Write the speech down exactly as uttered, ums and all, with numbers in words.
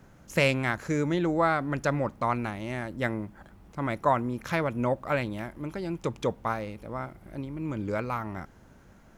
เซ็งอ่ะคือไม่รู้ว่ามันจะหมดตอนไหนอ่ะอย่างสมัยก่อนมีไข้หวัดนกอะไรเงี้ยมันก็ยังจบจบไปแต่ว่าอันนี้มันเหมือนเรื้อรังอ่ะ